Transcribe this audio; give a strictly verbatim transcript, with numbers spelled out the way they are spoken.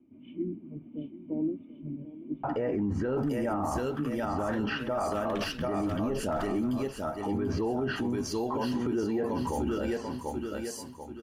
Er im selben Jahr seinen Stab als Delegierter im provisorischen Konföderiertenkongress